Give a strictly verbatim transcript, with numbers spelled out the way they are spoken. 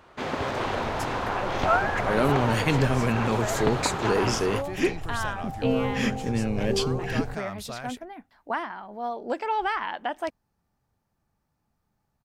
I don't want to end up in Norfolk's place, eh? Um, and can you imagine? Where has this gone from there? Wow, well, look at all that. That's like